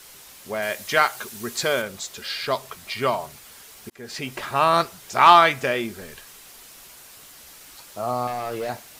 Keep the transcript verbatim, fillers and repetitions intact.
where Jack returns to shock John because he can't die, David. Oh, uh, yeah.